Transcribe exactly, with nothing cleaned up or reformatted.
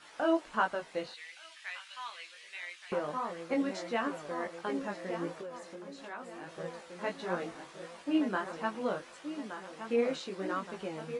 Oh, Papa Fisher, cried Polly with a merry peal, in which Jasper, uncovering the glyphs from the Strauss effort, had joined. We must have looked. Here she went off again.